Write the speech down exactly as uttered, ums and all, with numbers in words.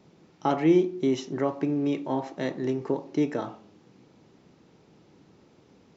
Ari IS dropping Me off At Lengkok Tiga